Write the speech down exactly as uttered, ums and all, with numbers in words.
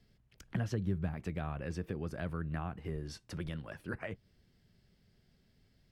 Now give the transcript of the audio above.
And I say give back to God as if it was ever not his to begin with, right?